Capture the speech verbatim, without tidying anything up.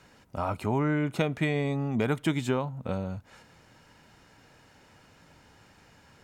아, 겨울 캠핑 매력적이죠. 예.